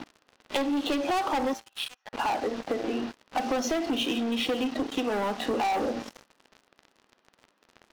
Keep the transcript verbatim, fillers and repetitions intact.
and he can tell common species apart instantly, a process which initially took him around two hours.